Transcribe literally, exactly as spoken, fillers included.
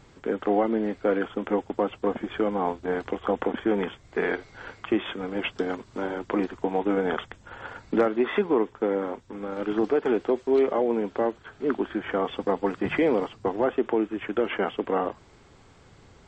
pentru oamenii care sunt preocupați profesional de, sau profesionist de ce se numește politicul moldovenesc. Dar desigur că rezultatele topului au un impact inclusiv și asupra politicienilor, asupra clasei politice, dar și asupra